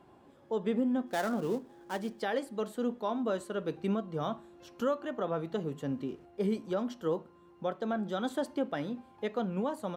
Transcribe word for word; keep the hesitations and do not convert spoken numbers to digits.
और विभिन्न कारणरू आज चालीस वर्षरू कम बयसर व्यक्ति मध्य स्ट्रोक रे प्रभावित होउछन्ती। एही यंग स्ट्रोक वर्तमान जनस्वास्थ्य पई एक नुआ